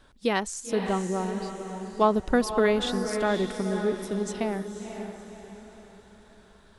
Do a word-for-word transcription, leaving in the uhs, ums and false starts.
Yes, said Danglars, while the perspiration started from the roots of his hair.